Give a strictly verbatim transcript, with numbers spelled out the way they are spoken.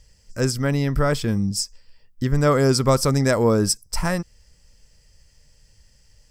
as many impressions, even though it was about something that was ten